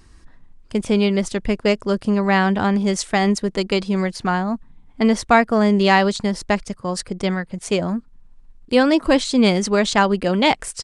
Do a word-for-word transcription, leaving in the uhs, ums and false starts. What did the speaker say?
continued Mister Pickwick, looking around on his friends with a good-humored smile, and a sparkle in the eye which no spectacles could dim or conceal. "The only question is, where shall we go next?